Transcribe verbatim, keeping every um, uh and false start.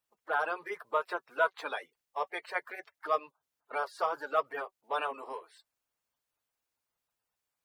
प्रारम्भिक बचत लक्ष्यलाई अपेक्षाकृत कम र सहजलभ्य बनाउनुहोस्।